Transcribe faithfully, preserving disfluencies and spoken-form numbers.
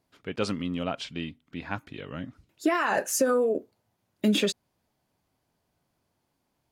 but it doesn't mean you'll actually be happier, right? Yeah. So interesting.